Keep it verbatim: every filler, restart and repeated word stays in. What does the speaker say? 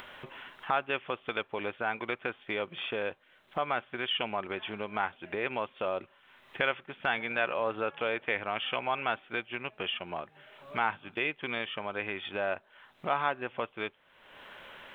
حد فاصله پل زنگوله تا سیاوشه و مسیر شمال به جنوب محدوده ماسال. ترافیک سنگین در آزادراه تهران شمال مسیر جنوب به شمال محدوده تونل شماره هجده و حد فاصله